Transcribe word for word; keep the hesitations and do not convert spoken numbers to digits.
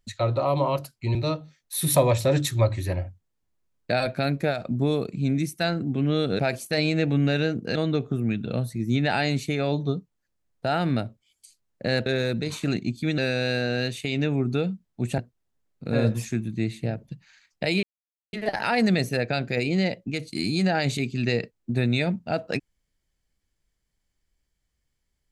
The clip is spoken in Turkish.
çıkardı ama artık günümüzde su savaşları çıkmak üzere. Ya kanka bu Hindistan bunu Pakistan yine bunların on dokuz muydu on sekiz yine aynı şey oldu. Tamam mı? Ee, beş yılı iki bin ee, şeyini vurdu. Uçak ee, Evet. düşürdü diye şey yaptı. Ya y- yine aynı mesele kanka. Yine geç yine aynı şekilde dönüyor. Hatta